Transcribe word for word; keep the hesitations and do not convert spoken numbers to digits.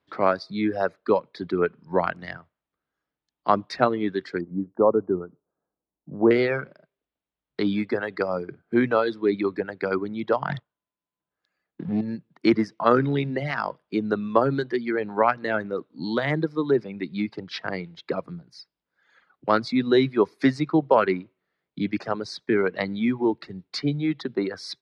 Christ, you have got to do it right now. I'm telling you the truth. You've got to do it. Where are you going to go? Who knows where you're going to go when you die? It is only now, in the moment that you're in right now, in the land of the living, that you can change governments. Once you leave your physical body, you become a spirit, and you will continue to be a